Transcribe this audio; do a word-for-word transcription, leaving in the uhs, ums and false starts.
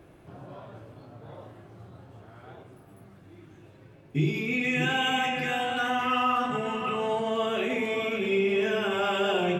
إياك نعبد وإياك